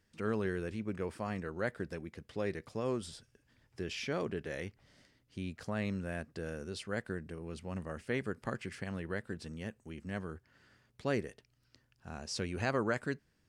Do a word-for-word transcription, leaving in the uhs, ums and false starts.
earlier that he would go find a record that we could play to close this show today. He claimed that uh, this record was one of our favorite Partridge Family records, and yet we've never played it. Uh, so you have a record